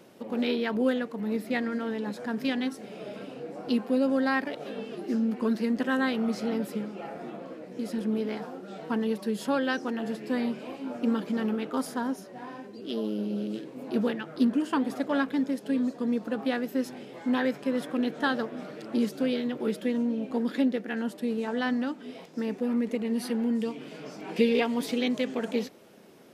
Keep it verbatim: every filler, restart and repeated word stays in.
Con ella vuelo, como decía en una de las canciones, y puedo volar concentrada en mi silencio. Y esa es mi idea. Cuando yo estoy sola, cuando yo estoy imaginándome cosas. Y, y bueno, incluso aunque esté con la gente, estoy con mi propia, a veces una vez que he desconectado y estoy, en, o estoy en, con gente pero no estoy hablando, me puedo meter en ese mundo que yo llamo silente porque es